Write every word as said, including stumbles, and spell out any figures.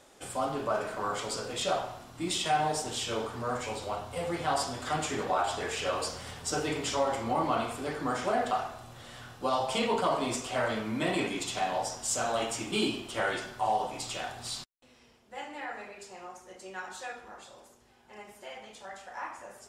funded by the commercials that they show. These channels that show commercials want every house in the country to watch their shows so that they can charge more money for their commercial airtime. Well, cable companies carry many of these channels. Satellite T V carries all of these channels. Then there are movie channels that do not show commercials, and instead they charge for access